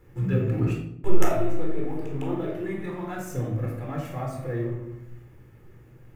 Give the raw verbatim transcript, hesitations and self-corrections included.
depois. Vou usar aqui essa pergunta de manda aqui na interrogação, para ficar mais fácil para eu